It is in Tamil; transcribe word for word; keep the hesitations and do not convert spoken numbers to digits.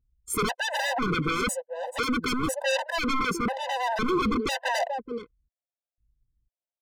சிறப்பாக